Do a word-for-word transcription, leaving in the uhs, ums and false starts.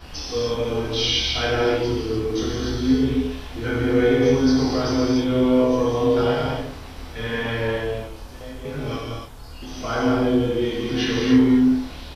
which I don't need to introduce you. You have been waiting for this compressor video for a long time, and uh, finally